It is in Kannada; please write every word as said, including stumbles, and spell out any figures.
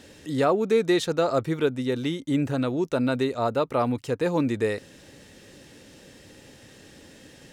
ಯಾವುದೇ ದೇಶದ ಅಭಿವೃದ್ಧಿಯಲ್ಲಿ ಇಂಧನವು ತನ್ನದೇ ಆದ ಪ್ರಾಮುಖ್ಯತೆ ಹೊಂದಿದೆ.